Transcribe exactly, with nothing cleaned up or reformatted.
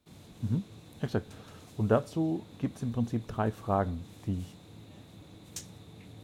Mhm. Exakt. Und dazu gibt es im Prinzip drei Fragen, die ich